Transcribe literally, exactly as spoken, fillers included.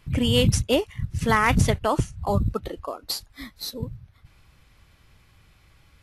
creates a flat set of output records. So